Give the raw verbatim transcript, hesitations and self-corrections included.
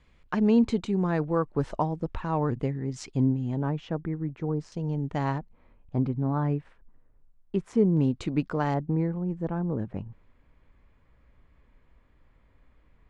I mean to do my work with all the power there is in me, and I shall be rejoicing in that and in life. It's in me to be glad merely that I'm living.